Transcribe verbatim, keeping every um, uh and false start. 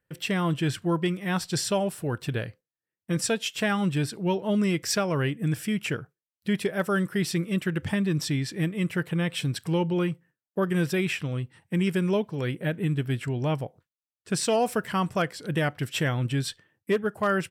challenges we're being asked to solve for today, and such challenges will only accelerate in the future due to ever-increasing interdependencies and interconnections globally, organizationally, and even locally at individual level. To solve for complex adaptive challenges, it requires